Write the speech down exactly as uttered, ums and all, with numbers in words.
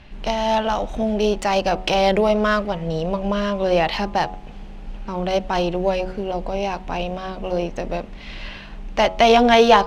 แกเราคงดีใจกับแกด้วยมากกว่านี้มากๆเลยอะถ้าแบบเราได้ไปด้วยคือเราก็อยากไปมากเลยแต่แบบแต่แต่ยังไงอยาก